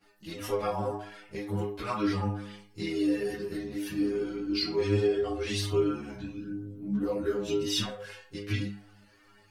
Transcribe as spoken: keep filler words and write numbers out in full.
une fois par an, elle convoque plein de gens et elle, elle les fait jouer, elle enregistre de, leur, leurs auditions et puis